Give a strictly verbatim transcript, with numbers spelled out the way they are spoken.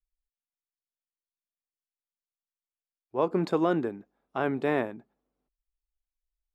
Welcome to London. I'm Dan.